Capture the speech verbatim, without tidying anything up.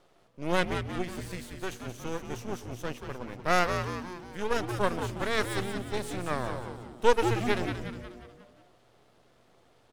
no âmbito do exercício das, funções, das suas funções parlamentares, violando de forma expressa e intencional todas as garantias